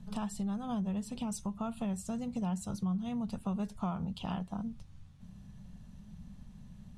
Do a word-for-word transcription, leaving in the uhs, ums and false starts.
تحصیلان مدارس کسب و کار فرستادیم که در سازمان‌های متفاوت کار می‌کردند.